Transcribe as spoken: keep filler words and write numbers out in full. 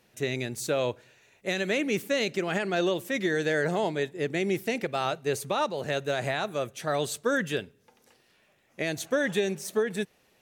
And so, and it made me think, you know, I had my little figure there at home. It, it made me think about this bobblehead that I have of Charles Spurgeon. And Spurgeon, Spurgeon,